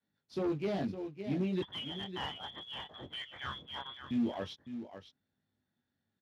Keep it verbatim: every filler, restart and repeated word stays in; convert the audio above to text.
So again, so again, you need to, you need to do our do our